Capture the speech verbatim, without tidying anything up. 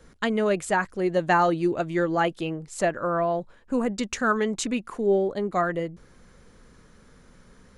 "I know exactly the value of your liking," said Earl, who had determined to be cool and guarded.